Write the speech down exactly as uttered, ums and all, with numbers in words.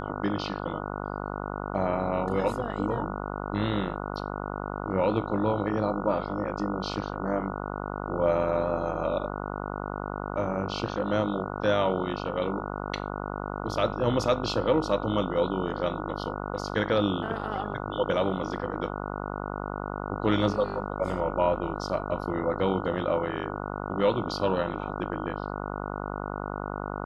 حابين الشيف كمان. آه ويقعدوا تحفة، ايه ده؟ كلهم امم ويقعدوا كلهم ايه يلعبوا بقى اغاني قديمه للشيخ امام و آه الشيخ امام وبتاع ويشغلوا له. وساعات هم ساعات بيشغلوا، ساعات هم اللي بيقعدوا يغنوا بنفسهم، بس كده كده اه اللي اه بيتكلم اه هم بيلعبوا مزيكا بايديهم. وكل الناس بقى امم. بتقعد تغني مع بعض وتسقف، ويبقى جو جميل قوي، وبيقعدوا بيسهروا يعني لحد بالليل.